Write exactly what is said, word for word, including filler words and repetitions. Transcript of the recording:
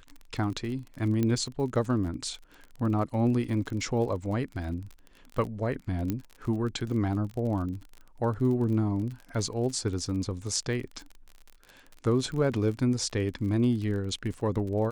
county, and municipal governments were not only in control of white men, but white men who were to the manor born, or who were known as old citizens of the state. Those who had lived in the state many years before the War